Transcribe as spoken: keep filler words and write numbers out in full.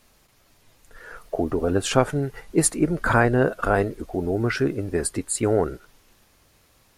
Kulturelles Schaffen ist eben keine rein ökonomische Investition.